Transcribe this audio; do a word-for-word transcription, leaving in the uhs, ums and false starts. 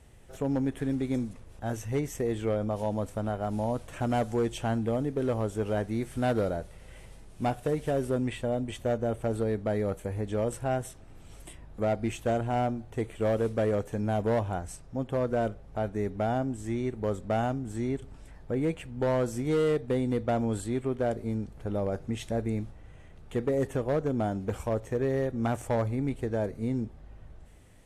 ما میتونیم بگیم از حیث اجرای مقامات و نغمات تنوع چندانی به لحاظ ردیف ندارد. مقطعی که از آن میشنوند بیشتر در فضای بیات و حجاز هست و بیشتر هم تکرار بیات نوا هست، منتها در پرده بم، زیر، باز بم، زیر و یک بازی بین بم و زیر رو در این تلاوت میشنویم که به اعتقاد من به خاطر مفاهیمی که در این